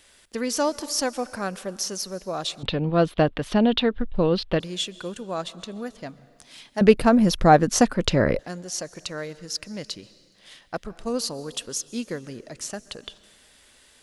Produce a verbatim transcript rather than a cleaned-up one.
The result of several conferences with Washington was that the senator proposed that he should go to Washington with him and become his private secretary and the secretary of his committee, a proposal which was eagerly accepted.